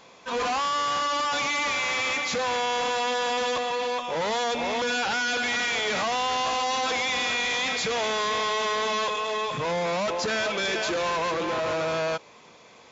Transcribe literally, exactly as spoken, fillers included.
Fatem Jana